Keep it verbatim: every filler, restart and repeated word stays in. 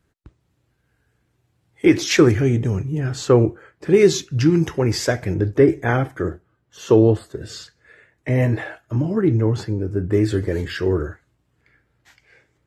Hey, it's Chili. How you doing? Yeah, so today is June twenty-second, the day after solstice. And I'm already noticing that the days are getting shorter.